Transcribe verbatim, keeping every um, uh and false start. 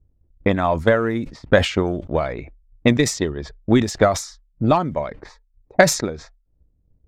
in our very special way. In this series, we discuss Lime bikes, Teslas,